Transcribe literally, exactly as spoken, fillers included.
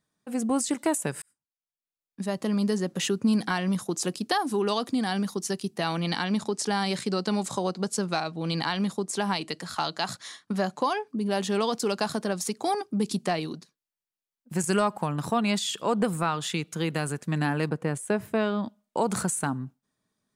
בזבוז של כסף. והתלמיד הזה פשוט ננעל מחוץ לכיתה, והוא לא רק ננעל מחוץ לכיתה, הוא ננעל מחוץ ליחידות המובחרות בצבא, והוא ננעל מחוץ להייטק אחר כך, והכל בגלל שלא רצו לקחת עליו סיכון בכיתה י'. וזה לא הכל, נכון? יש עוד דבר שהטריד אז את מנהלי בתי הספר, עוד חסם.